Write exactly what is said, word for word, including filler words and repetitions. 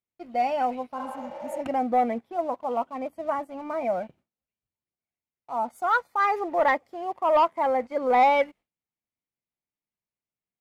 Ideia, eu vou fazer essa grandona aqui, eu vou colocar nesse vasinho maior. Ó, só faz um buraquinho, coloca ela de leve.